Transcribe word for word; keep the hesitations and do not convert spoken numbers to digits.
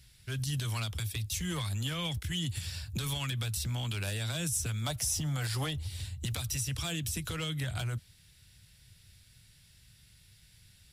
Jeudi devant la préfecture à Niort, puis devant les bâtiments de l'A R S. Maxime Jouet y participera. Les psychologues à l'hôpital